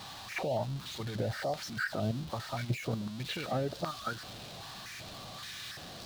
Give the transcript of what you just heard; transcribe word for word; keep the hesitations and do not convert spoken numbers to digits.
Form wurde der Scharfsinn-Stein wahrscheinlich schon im Mittelalter als